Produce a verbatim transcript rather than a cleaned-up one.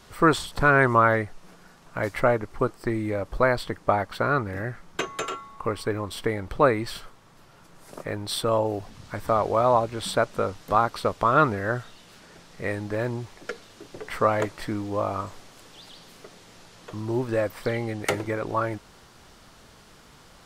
First time I I tried to put the uh, plastic box on there, of course they don't stay in place, and so I thought, well, I'll just set the box up on there and then try to uh, move that thing and, and get it lined.